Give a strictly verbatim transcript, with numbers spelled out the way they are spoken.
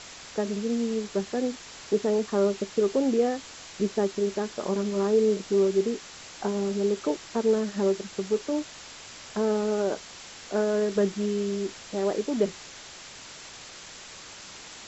diri, bahkan misalnya hal kecil pun dia bisa cerita ke orang lain gitu loh. Jadi uh, menurutku karena hal tersebut tuh uh, uh, bagi cewek itu udah